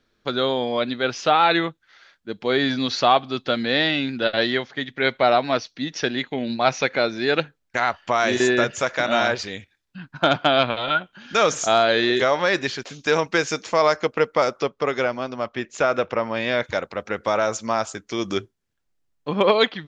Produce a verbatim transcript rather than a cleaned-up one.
fazer o aniversário, depois no sábado também. Daí eu fiquei de preparar umas pizzas ali com massa caseira. Capaz, tá E. de Ah. sacanagem. Não, s- Aí. calma aí, deixa eu te interromper. Se eu te falar que eu prepa- tô programando uma pizzada pra amanhã, cara, pra preparar as massas e tudo. Oh, que